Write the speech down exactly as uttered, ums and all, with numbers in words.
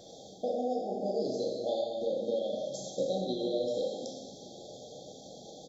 What, what, what is that? Uh, the, the, what time do you realize that?